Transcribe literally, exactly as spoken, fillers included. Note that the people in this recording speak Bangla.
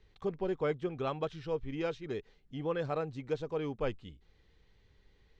ক্ষণ পরে কয়েকজন গ্রামবাসী সহ ফিরিয়া আসিলে ইমনে হারান জিজ্ঞাসা করে উপায় কি।